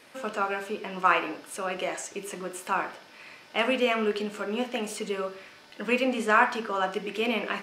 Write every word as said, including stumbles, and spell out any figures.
photography and writing, so I guess it's a good start. Every day I'm looking for new things to do. Reading this article at the beginning, I